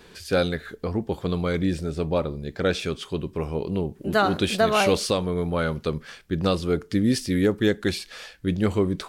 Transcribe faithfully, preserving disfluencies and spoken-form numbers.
В соціальних групах воно має різне забарвлення. Краще от сходу про, ну, да, уточнити, що саме ми маємо там під назвою активістів. Я б якось від нього відходив.